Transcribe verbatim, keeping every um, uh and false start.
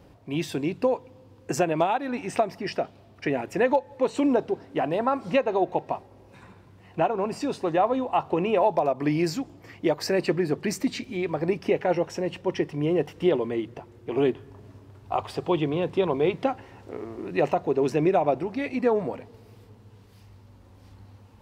Nisu ni to zanemarili islamski šta? Učenjaci. Nego po sunnetu, ja nemam gdje da ga ukopam. Naravno, oni svi uslovljavaju ako nije obala blizu i ako se neće blizu pristići i Magnikije kažu ako se neće početi mijenjati tijelo mejita. Jel u redu? Ako se pođe mijenjati tijelo mejita, jel tako da uznemirava druge, ide u more.